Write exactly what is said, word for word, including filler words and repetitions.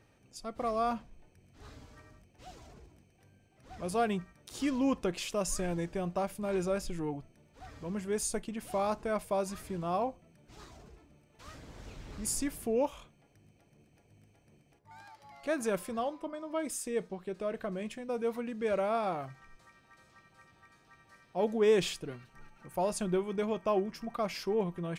Sai pra lá. Mas olhem, que luta que está sendo em tentar finalizar esse jogo. Vamos ver se isso aqui de fato é a fase final. E se for... Quer dizer, a final também não vai ser, porque teoricamente eu ainda devo liberar algo extra. Eu falo assim, eu devo derrotar o último cachorro que nós